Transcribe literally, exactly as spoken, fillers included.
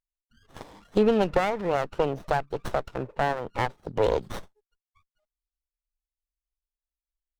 Even the guardrail couldn't stop the truck from falling off the bridge.